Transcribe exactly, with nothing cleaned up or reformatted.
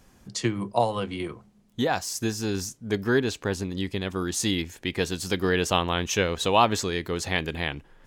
to all of you. Yes, this is the greatest present that you can ever receive because it's the greatest online show. So obviously it goes hand in hand.